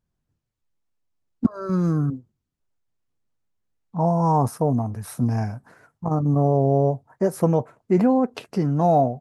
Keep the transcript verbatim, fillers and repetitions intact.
うん。ああ、そうなんですね。あの、え、その医療機器の